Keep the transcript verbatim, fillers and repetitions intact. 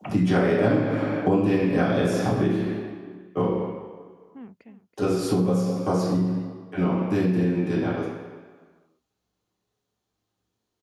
die J M und den R S habe ich. Ja. Okay. Das ist so was, was wie, genau, den, den, den R S.